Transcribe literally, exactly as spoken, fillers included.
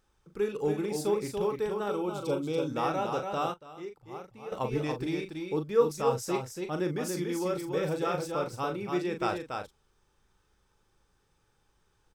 April ઓગણીસો ઇઠ્ઠોતેરના રોજ જન્મેલ લારા દત્તા એક ભારતીય અભિનેત્રી, ઉદ્યોગ સાહસિક અને મિસ યુનિવર્સ બે હજાર સ્પર્ધાની વિજેતા છે.